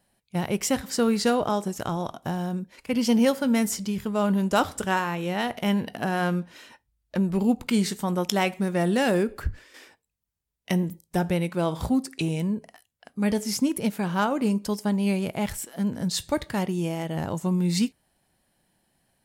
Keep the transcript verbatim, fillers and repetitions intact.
Ja, ik zeg sowieso altijd al, um, kijk, er zijn heel veel mensen die gewoon hun dag draaien en um, een beroep kiezen van dat lijkt me wel leuk en daar ben ik wel goed in, maar dat is niet in verhouding tot wanneer je echt een, een sportcarrière of een muziek